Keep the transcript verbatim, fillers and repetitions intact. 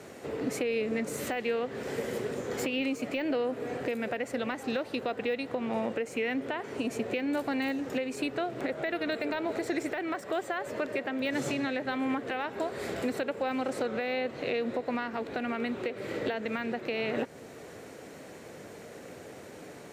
Si es necesario seguir insistiendo, que me parece lo más lógico a priori como presidenta, insistiendo con el plebiscito. Espero que no tengamos que solicitar más cosas, porque también así no les damos más trabajo y nosotros podamos resolver eh, un poco más autónomamente las demandas que